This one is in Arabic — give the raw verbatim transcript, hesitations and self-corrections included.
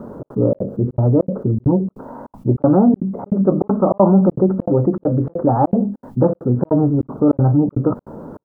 في الشهادات في البنوك. وكمان حته البورصه اه ممكن تكسب وتكسب بشكل عالي، بس فيها نسبه خساره انك ممكن تخسر